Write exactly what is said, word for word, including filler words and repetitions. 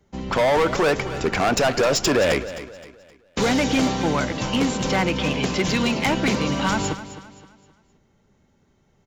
Call or click to contact us today. Brennigan Ford is dedicated to doing everything possible